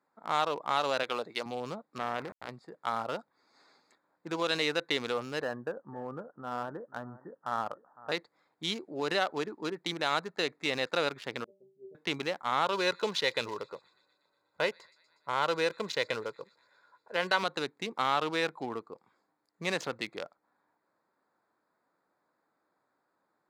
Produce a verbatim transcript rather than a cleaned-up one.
ആറ് ആറ് വരകൾ വരയ്ക്കുക. മൂന്ന് നാല് അഞ്ച് ആറ്. ഇതുപോലെ തന്നെ എതിർ ടീമിൽ ഒന്ന് രണ്ട് മൂന്ന് നാല് അഞ്ച് ആറ്. റൈറ്റ്. ഈ ഒരാ ഒരു ഒരു ടീമിലെ ആദ്യത്തെ വ്യക്തി തന്നെ എത്ര പേർക്ക് ഷേക്കൻ കൊടുക്കും? ടീമിലെ ആറ് പേർക്കും ഷേക്കൻ കൊടുക്കും. റൈറ്റ്. ആറ് പേർക്കും ഷേക്കൻ കൊടുക്കും. രണ്ടാമത്തെ വ്യക്തിയും ആറ് പേർക്ക് കൊടുക്കും. ഇങ്ങനെ ശ്രദ്ധിക്കുക.